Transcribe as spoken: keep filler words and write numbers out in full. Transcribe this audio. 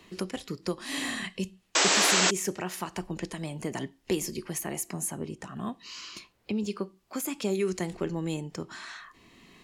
tutto per tutto e, e ti senti sopraffatta completamente dal peso di questa responsabilità, no? E mi dico, cos'è che aiuta in quel momento?